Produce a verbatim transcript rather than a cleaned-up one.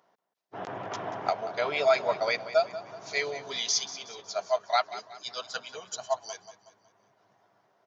Aboqueu-hi l'aigua calenta, feu-ho bullir cinc minuts a foc ràpid i dotze minuts a foc lent.